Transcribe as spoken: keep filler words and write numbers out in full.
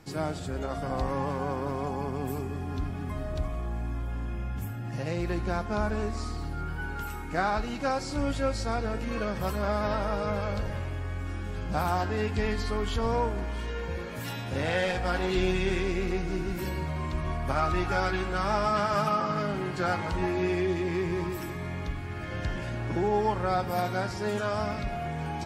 Heilige Paris, Galiga Sojo Sadagira Hana, Alige Sojo, Ebani, Baligarina, Jamani, Ura Bagasena.